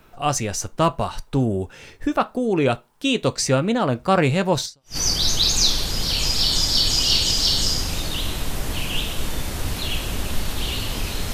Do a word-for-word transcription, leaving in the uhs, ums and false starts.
asiassa tapahtuu. Hyvä kuulija, kiitoksia. Minä olen Kari Hevossa.